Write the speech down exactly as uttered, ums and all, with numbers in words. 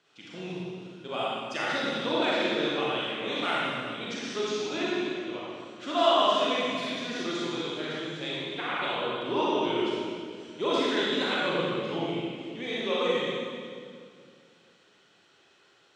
去冲突，对吧？假设你都在这个队的话呢，也容易发生冲突，因为支持的球队不一样，对吧？说到世界杯最支持的球队，就开始之前有一大票的德国队的球迷，尤其是一大票的女球迷，因为这个卫冕